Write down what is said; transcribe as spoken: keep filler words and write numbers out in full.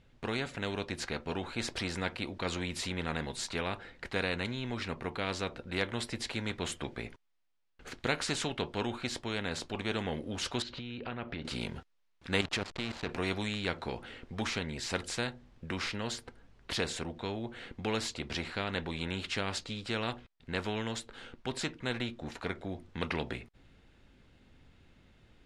Projev neurotické poruchy s příznaky ukazujícími na nemoc těla, které není možno prokázat diagnostickými postupy. V praxi jsou to poruchy spojené s podvědomou úzkostí a napětím. Nejčastěji se projevují jako bušení srdce, dušnost, třes rukou, bolesti břicha nebo jiných částí těla, nevolnost, pocit knedlíků v krku, mdloby.